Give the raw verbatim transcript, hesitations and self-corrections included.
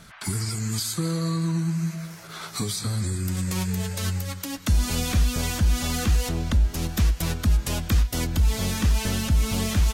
Within the sound of silence.